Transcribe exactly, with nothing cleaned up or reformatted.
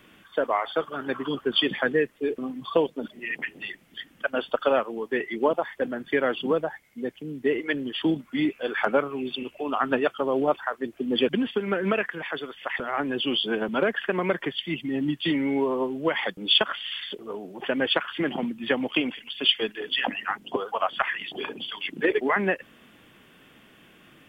سبعة عشر أن بدون تسجيل حالات مخوفنا في بلدية. تم استقرار وبائي واضح، تم انفراج واضح، لكن دائما نشوب بالحذر ولازم يكون عندنا يقظة واضحة في المجال. بالنسبة للمراكز الحجر الصحي عندنا زوج مراكز، كما مركز فيه مئتين وواحد شخص وثم شخص منهم ديجا مقيم في المستشفى الجامعي عنده وضع صحي يستوجب ذلك، وعندنا